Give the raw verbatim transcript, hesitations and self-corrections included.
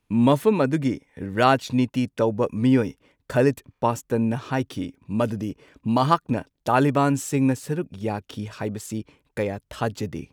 ꯃꯐꯝ ꯑꯗꯨꯒꯤ ꯔꯥꯖꯅꯤꯇꯤ ꯇꯧꯕ ꯃꯤꯑꯣꯏ ꯈꯥꯂꯤꯗ ꯄꯥꯁꯇꯟꯅ ꯍꯥꯏꯈꯤ ꯃꯗꯨꯗꯤ ꯃꯍꯥꯛꯅ ꯇꯥꯂꯤꯕꯥꯟꯁꯤꯡꯅ ꯁꯔꯨꯛ ꯌꯥꯈꯤ ꯍꯥꯏꯕꯁꯤ ꯀꯌꯥ ꯊꯥꯖꯗꯦ꯫